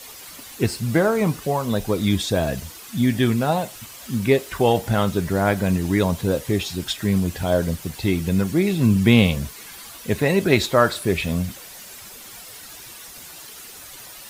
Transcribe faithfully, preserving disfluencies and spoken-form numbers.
it's very important, like what you said. You do not get twelve pounds of drag on your reel until that fish is extremely tired and fatigued. And the reason being, if anybody starts fishing,